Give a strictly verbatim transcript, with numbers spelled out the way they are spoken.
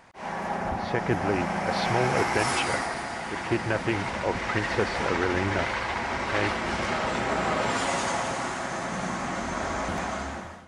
Secondly, a small adventure, the kidnapping of Princess Arelina. And